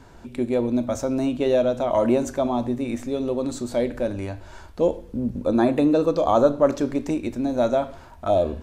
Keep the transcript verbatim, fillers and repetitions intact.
क्योंकि अब उन्हें पसंद नहीं किया जा रहा था, ऑडियंस कम आती थी, इसलिए उन लोगों ने सुसाइड कर लिया। तो नाइटिंगेल को तो आदत पड़ चुकी थी इतने ज़्यादा